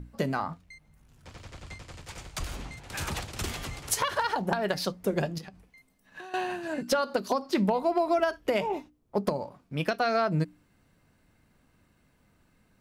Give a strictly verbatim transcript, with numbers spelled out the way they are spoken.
ってんな。ちゃあ、ダメだ、ショットガンじゃ。ちょっとこっちボコボコだって。おっと、味方がぬ、